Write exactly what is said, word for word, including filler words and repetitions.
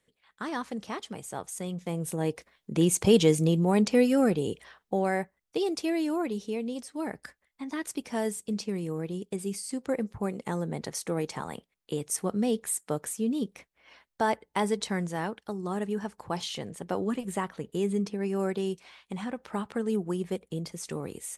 I often catch myself saying things like, these pages need more interiority, or the interiority here needs work. And that's because interiority is a super important element of storytelling. It's what makes books unique. But as it turns out, a lot of you have questions about what exactly is interiority and how to properly weave it into stories.